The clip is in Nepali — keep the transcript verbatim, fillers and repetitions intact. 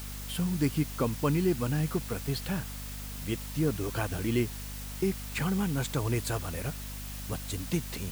सौदेखि कम्पनीले बनाएको प्रतिष्ठा वित्तीय धोखाधडीले एक क्षणमा नष्ट हुनेछ भनेर म चिन्तित थिएँ।